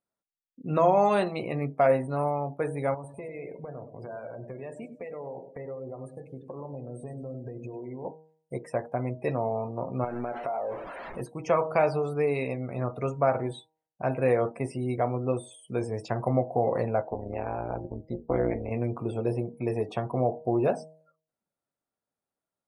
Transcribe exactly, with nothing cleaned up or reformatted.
No, en mi, en mi país no, pues digamos que, bueno, o sea, en teoría sí, pero, pero digamos que aquí por lo menos en donde yo vivo, exactamente no, no, no han matado. He escuchado casos de en, en otros barrios alrededor que sí, digamos, los les echan como co- en la comida algún tipo de veneno, incluso les, les echan como pullas.